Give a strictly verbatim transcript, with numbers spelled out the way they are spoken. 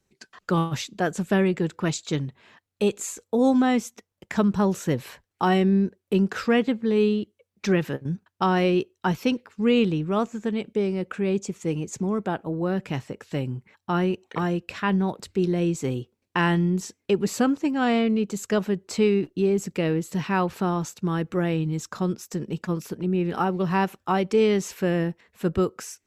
Gosh, that's a very good question. It's almost compulsive. I'm incredibly driven. I I think really, rather than it being a creative thing, it's more about a work ethic thing. I I cannot be lazy. And it was something I only discovered two years ago as to how fast my brain is constantly, constantly moving. I will have ideas for for books